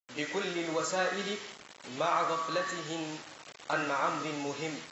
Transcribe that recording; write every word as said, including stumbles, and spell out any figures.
بكل الوسائل مع غفلتهم عن أمر مهم